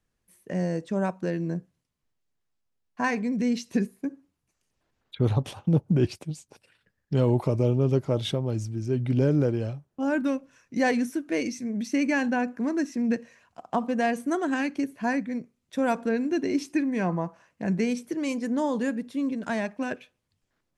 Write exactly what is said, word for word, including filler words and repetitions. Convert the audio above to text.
Eee, çoraplarını. Her gün değiştirsin. Çoraplarını mı değiştirsin? Ya o kadarına da karışamayız bize. Gülerler ya. Pardon. Ya Yusuf Bey, şimdi bir şey geldi aklıma da şimdi, a- affedersin ama herkes her gün çoraplarını da değiştirmiyor ama. Yani değiştirmeyince ne oluyor? Bütün gün ayaklar